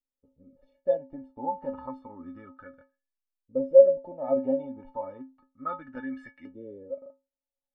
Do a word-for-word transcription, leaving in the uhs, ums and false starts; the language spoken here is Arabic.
تاني تمسكه ممكن يخسروا ايديه وكذا، بس لانه بيكونوا عرقانين بالفايت ما بيقدر يمسك ايديه